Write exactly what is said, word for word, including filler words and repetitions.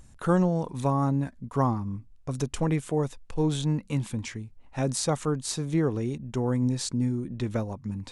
Colonel von Gramm of the twenty-fourth Posen Infantry had suffered severely during this new development.